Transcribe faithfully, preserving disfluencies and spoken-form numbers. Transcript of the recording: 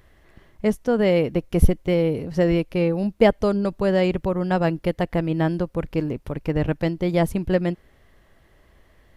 Esto de, de que se te, o sea, de que un peatón no pueda ir por una banqueta caminando porque le, porque de repente ya simplemente